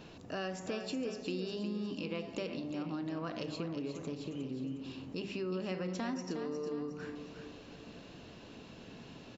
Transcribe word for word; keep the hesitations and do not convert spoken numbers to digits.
A statue is being erected in your honor. What action will your statue be doing? If you have a chance to